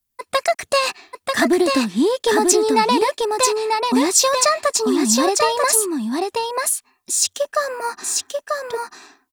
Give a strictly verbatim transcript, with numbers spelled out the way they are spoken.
たかくて、かぶるといい気持ちになれるって親潮ちゃんたちにも言われています。指揮官も、指揮官も、